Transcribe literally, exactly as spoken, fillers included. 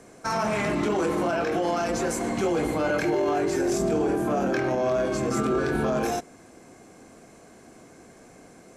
Out here, do it for the boy, just do it for the boy, just do it for the boy, just do it for the